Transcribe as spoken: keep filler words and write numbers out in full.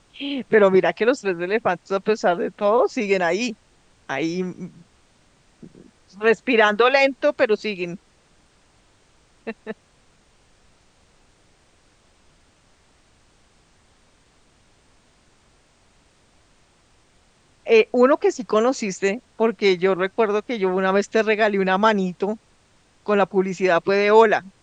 Pero mira que los tres elefantes, a pesar de todo, siguen ahí, ahí mm, respirando lento, pero siguen. Eh, uno que sí conociste, porque yo recuerdo que yo una vez te regalé una manito con la publicidad fue de Hola.